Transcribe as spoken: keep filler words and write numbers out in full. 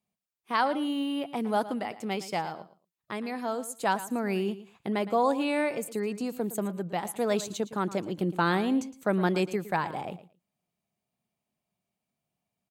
Howdy, and welcome back to my show. I'm your host, Joss Marie, and my goal here is to read to you from some of the best relationship content we can find from Monday through Friday.